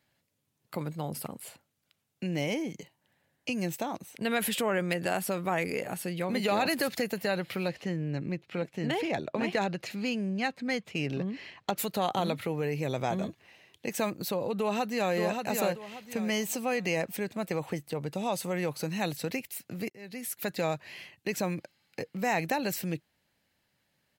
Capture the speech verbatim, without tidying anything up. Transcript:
kommit någonstans? Nej, ingenstans. Nej, men förstår du med alltså varje alltså jag Men jag hade inte upptäckt att jag hade prolaktin mitt prolaktinfel om nej. inte jag hade tvingat mig till mm. att få ta alla mm. prover i hela världen. Mm. Liksom så, och då hade jag ju, hade alltså, jag, hade för jag, mig så var ju det, förutom att det var skitjobbigt att ha, så var det ju också en hälsorisk för att jag liksom vägde alldeles för mycket